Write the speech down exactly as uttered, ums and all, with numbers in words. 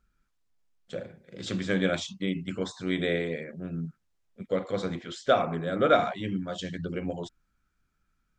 Cioè, e c'è bisogno di, una ci- di- di costruire un, un qualcosa di più stabile. Allora io mi immagino che dovremmo